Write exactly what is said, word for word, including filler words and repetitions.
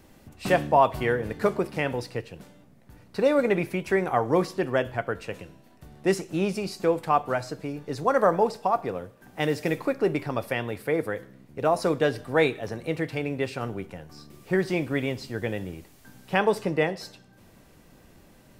Chef Bob here in the Cook with Campbell's kitchen. Today we're going to be featuring our roasted red pepper chicken. This easy stovetop recipe is one of our most popular and is going to quickly become a family favorite. It also does great as an entertaining dish on weekends. Here's the ingredients you're going to need. Campbell's condensed,